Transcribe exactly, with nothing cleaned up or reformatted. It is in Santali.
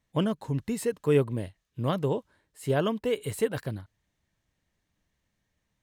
ᱚᱱᱟ ᱠᱷᱩᱱᱴᱤ ᱥᱮᱫ ᱠᱚᱭᱚᱜ ᱢᱮ ᱾ ᱱᱚᱶᱟ ᱫᱚ ᱥᱮᱭᱟᱞᱚᱢ ᱛᱮ ᱮᱥᱮᱫ ᱟᱠᱟᱱᱟ ᱾